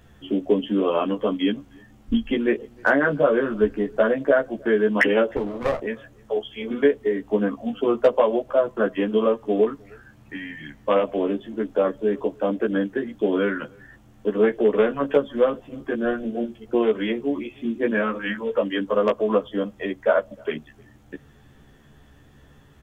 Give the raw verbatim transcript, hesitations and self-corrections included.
su conciudadano también, y que le hagan saber de que estar en Caacupé de manera segura es posible eh, con el uso del tapabocas, trayendo el alcohol eh, para poder desinfectarse constantemente y poder recorrer nuestra ciudad sin tener ningún tipo de riesgo y sin generar riesgo también para la población eh, caacupeña.